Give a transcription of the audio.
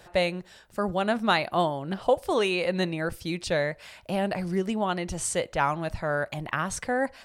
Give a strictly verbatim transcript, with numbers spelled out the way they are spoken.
for one of my own, hopefully in the near future. And I really wanted to sit down with her and ask her